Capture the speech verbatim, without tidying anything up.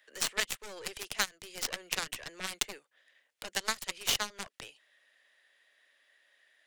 This rich will, if he can, be his own judge, and mine too, but the latter he shall not be.